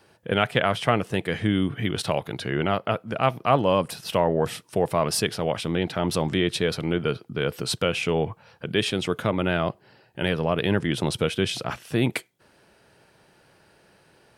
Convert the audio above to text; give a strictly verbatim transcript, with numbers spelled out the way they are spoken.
and I can't, I was trying to think of who he was talking to, and I I, I loved Star Wars four, five, and six. I watched them a million times on V H S. I knew that the, the special editions were coming out, and he has a lot of interviews on the special editions. I think